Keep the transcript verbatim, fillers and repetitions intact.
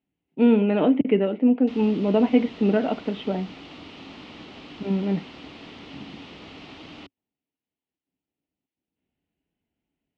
إمم، ما أنا قُلت كده، قُلت ممكن يكون الموضوع محتاج استمرار أكتر شوية. إمم، أنا